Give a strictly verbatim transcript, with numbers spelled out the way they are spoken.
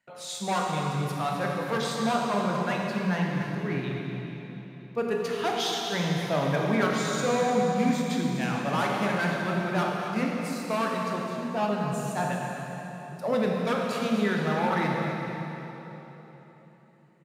smart means in this context. The first smartphone was nineteen ninety-three. But the touchscreen phone that we are so used to now that I can't imagine living without didn't start until two thousand seven. It's only been thirteen years and I'm already